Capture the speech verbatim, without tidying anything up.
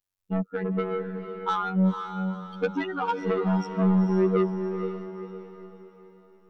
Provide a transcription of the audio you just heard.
incredible. Um, but then also,